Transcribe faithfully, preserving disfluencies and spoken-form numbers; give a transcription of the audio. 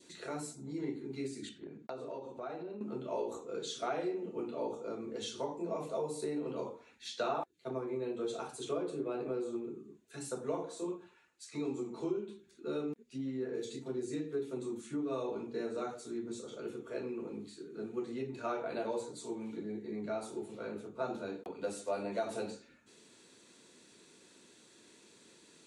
krass Mimik und Gestik spielen. Also auch weinen und auch äh, schreien und auch ähm, erschrocken oft aussehen und auch stark. Die Kamera ging dann durch achtzig Leute, wir waren immer so ein fester Block so. Es ging um so einen Kult, ähm, die stigmatisiert wird von so einem Führer und der sagt so, ihr müsst euch alle verbrennen, und dann wurde jeden Tag einer rausgezogen in den, in den Gasofen, weil er verbrannt halt. Und das war, und dann gab es halt